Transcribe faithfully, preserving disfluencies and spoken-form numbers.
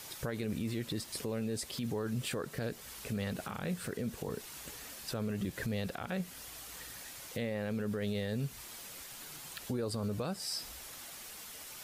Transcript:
It's probably going to be easier just to learn this keyboard shortcut, Command I for import. So I'm going to do Command I, and I'm going to bring in Wheels on the Bus.